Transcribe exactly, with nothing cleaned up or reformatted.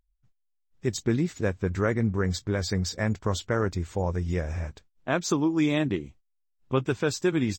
It's believed that the dragon brings blessings and prosperity for the year ahead. Absolutely, Andy. But the festivities